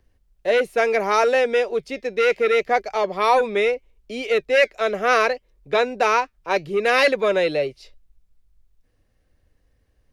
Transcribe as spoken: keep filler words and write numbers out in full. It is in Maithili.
एहि सङ्ग्रहालयमे उचित देखरेखक अभावमे ई एतेक अन्हार, गन्दा आ घिनायल बनल अछि।